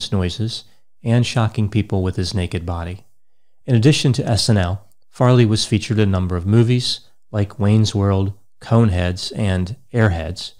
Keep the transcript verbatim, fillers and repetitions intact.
noises and shocking people with his naked body. In addition to S N L, Farley was featured in a number of movies like Wayne's World, Coneheads, and Airheads,